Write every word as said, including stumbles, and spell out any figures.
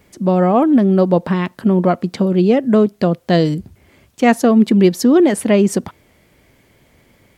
Borough និង Noble Park ក្នុងរដ្ឋ Victoria ដូចតទៅចាសសូមជម្រាបសួរអ្នកស្រីសុ